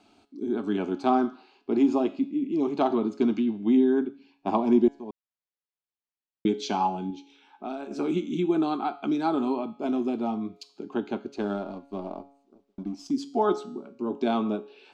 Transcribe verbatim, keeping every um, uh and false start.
every other time. But he's like, you know, he talked about it's going to be weird how any baseball be a challenge. Uh, so he, he went on. I, I mean, I don't know. I, I know that um, that Craig Calcaterra of uh, N B C Sports broke down that